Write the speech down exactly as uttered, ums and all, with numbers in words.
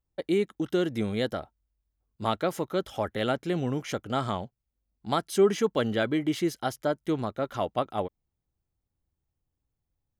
एक उतर दिवं येता. म्हाका फकत हॉटेलांतलें म्हणूंक शकना हांव. मात चडश्यो पंजाबी डिशीज आसतात त्यो म्हाका खावपाक आवड